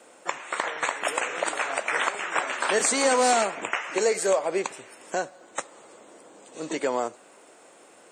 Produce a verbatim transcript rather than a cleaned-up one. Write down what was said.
ميرسي يا ماما. كلك ذوق حبيبتي. ها وانت كمان.